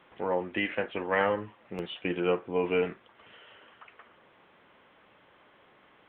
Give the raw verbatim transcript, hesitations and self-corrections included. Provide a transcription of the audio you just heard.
We're on defensive round. I'm going to speed it up a little bit.